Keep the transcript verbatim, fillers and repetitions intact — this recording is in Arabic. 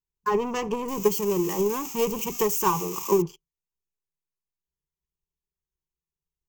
بعدين بقى تجهزي البشاميل. ايوه هي دي الحته الصعبه بقى. قولي.